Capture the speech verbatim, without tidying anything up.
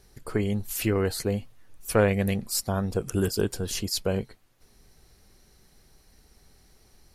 the Queen furiously, throwing an inkstand at the lizard as she spoke.